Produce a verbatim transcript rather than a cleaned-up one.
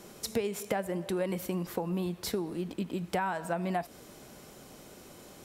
space doesn't do anything for me too. It, it, it does. I mean, I